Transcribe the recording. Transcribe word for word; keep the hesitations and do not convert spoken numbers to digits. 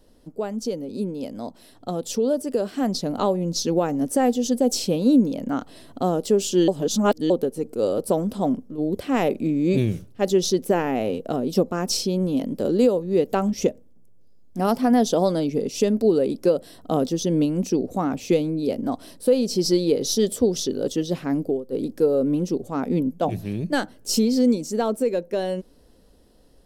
关键的一年哦，呃，除了这个汉城奥运之外呢，再来就是在前一年啊，呃，就是很上之后的这个总统卢泰愚，嗯，他就是在呃一九八七年的六月当选。然后他那时候呢也宣布了一个呃就是民主化宣言哦，所以其实也是促使了就是韩国的一个民主化运动。嗯、那其实你知道这个跟